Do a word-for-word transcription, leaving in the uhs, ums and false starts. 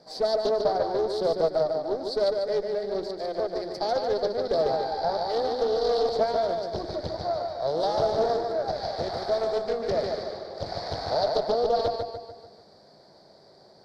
Shot there by Rusev, and uh, Rusev, Aiden English, and uh, the entirety of the New Day are in the World Challenge. A lot of work in front of the New Day. Off the Bulldog.